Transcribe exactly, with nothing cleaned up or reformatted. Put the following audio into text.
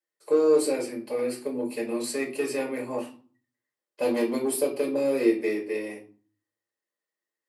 cosas, entonces como que no sé qué sea mejor. También me gusta el tema de, de, de,